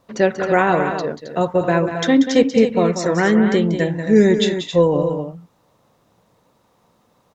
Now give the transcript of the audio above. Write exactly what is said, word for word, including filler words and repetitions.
A crowd of about twenty people surrounding the huge hall.